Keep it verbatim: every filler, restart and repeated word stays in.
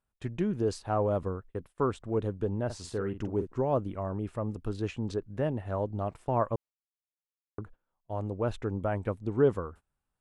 To do this, however, it first would have been necessary to withdraw the army from the positions it then held not far up on the western bank of the river.